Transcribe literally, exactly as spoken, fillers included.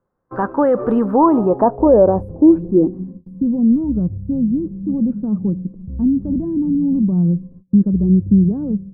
Какое приволье, какое роскошье! Всего много, все есть, чего душа хочет, а никогда она не улыбалась, никогда не смеялась,